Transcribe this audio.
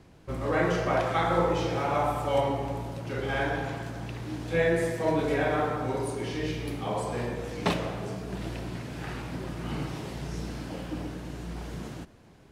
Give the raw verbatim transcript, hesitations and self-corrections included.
Arranged by Kako Ishihara from Japan, Tales from the Vienna, Kurzgeschichten aus dem